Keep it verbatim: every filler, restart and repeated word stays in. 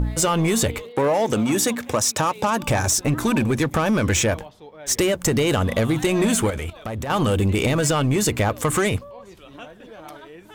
Amazon Music for all the music plus top podcasts included with your Prime membership. Stay up to date on everything newsworthy by downloading the Amazon Music app for free.